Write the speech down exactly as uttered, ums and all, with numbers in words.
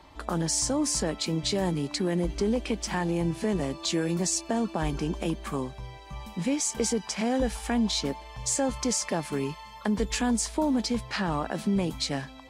on a soul-searching journey to an idyllic Italian villa during a spellbinding April. This is a tale of friendship, self-discovery, and the transformative power of nature.